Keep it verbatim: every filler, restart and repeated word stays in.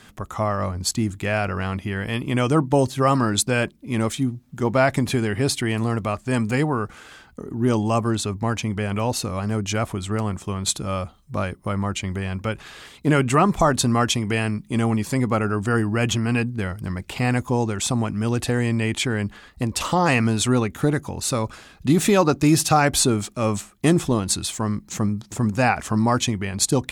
Porcaro and Steve Gadd around here. And, you know, they're both drummers that, you know, if you go back into their history and learn about them, they were real lovers of marching band also. I know Jeff was real influenced uh, by, by marching band. But, you know, drum parts in marching band, you know, when you think about it, are very regimented. They're they're mechanical. They're somewhat military in nature. And, and time is really critical. So do you feel that these types of, of influences from, from, from that, from marching band, still